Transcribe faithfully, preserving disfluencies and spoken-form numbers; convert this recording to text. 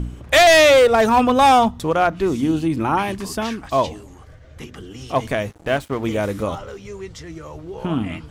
Hey, like Home Alone. So what I do? Use these lines or something? Oh. Okay, that's where we gotta go. Hmm.